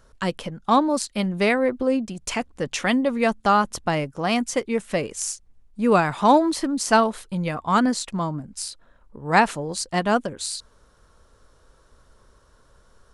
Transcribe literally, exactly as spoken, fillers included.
I can almost invariably detect the trend of your thoughts by a glance at your face. You are Holmes himself in your honest moments, Raffles at others.